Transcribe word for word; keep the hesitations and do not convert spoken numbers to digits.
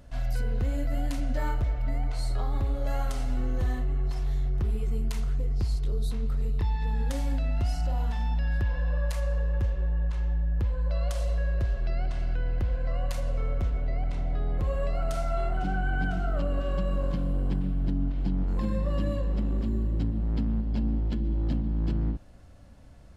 To live in darkness all our lives, breathing crystals and cradling stars.